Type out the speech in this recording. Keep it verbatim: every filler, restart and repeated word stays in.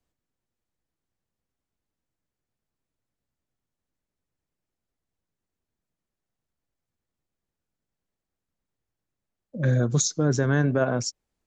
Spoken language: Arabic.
آه، بص بقى زمان بقى